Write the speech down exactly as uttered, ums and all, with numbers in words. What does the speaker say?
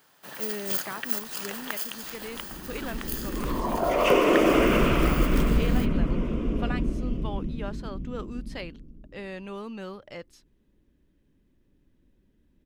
øh, God Knows When. Jeg kan huske, at det på et eller andet tidspunkt, eller et eller andet, for lang tid siden, hvor I også havde, du havde udtalt øh, noget med, at